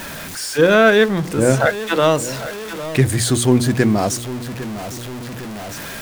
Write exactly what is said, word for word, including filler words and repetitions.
Ja, eben, das ja. sagt mir das. Ja, wieso sollen sie den Mast?